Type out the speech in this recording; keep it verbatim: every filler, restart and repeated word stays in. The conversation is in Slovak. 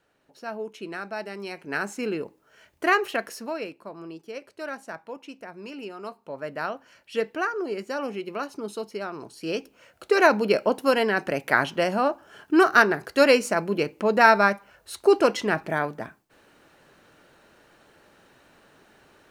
obsahu či nabádania k násiliu. Trump však svojej komunite, ktorá sa počíta v miliónoch, povedal, že plánuje založiť vlastnú sociálnu sieť, ktorá bude otvorená pre každého, no a na ktorej sa bude podávať skutočná pravda.